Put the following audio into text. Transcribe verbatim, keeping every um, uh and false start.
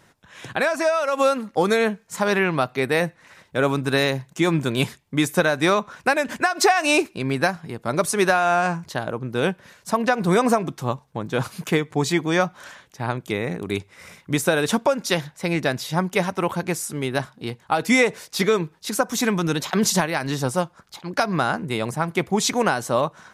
안녕하세요, 여러분. 오늘 사회를 맡게 된 여러분들의 귀염둥이 미스터 라디오 나는 남창희입니다. 예, 반갑습니다. 자, 여러분들 성장 동영상부터 먼저 함께 보시고요. 자, 함께 우리 미스터 라디오 첫 번째 생일 잔치 함께 하도록 하겠습니다. 예, 아 뒤에 지금 식사 푸시는 분들은 잠시 자리에 앉으셔서 잠깐만 예, 영상 함께 보시고 나서